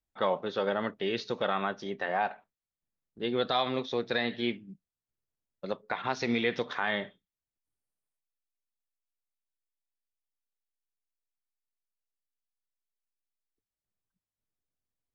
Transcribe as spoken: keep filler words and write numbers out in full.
का ऑफिस वगैरह में टेस्ट तो कराना चाहिए था यार। देखिए बताओ, हम लोग सोच रहे हैं कि मतलब कहाँ से मिले तो खाएं।